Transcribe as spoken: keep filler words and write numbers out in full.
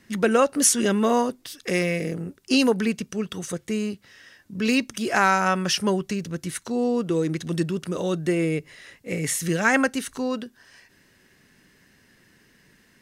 מגבלות מסוימות, עם או בלי טיפול תרופתי, בלי פגיעה משמעותית בתפקוד, או עם התמודדות מאוד סבירה עם התפקוד,